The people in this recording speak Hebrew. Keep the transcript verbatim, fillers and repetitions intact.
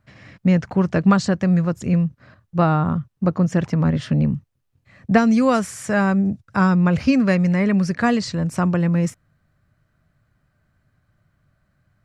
מאת קורטאג, מה שאתם מבצעים בקונצרטים הראשונים. דן יואס, המלחין והמנהל המוזיקלי של אנסמבל אמייס,